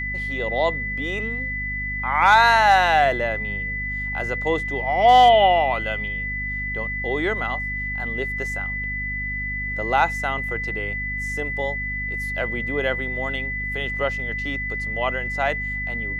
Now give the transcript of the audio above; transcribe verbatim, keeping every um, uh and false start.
Rabbil Alameen, as opposed to Alameen. Don't O your mouth and lift the sound. The last sound for today, it's simple. It's we do it every morning. You finish brushing your teeth, put some water inside, and you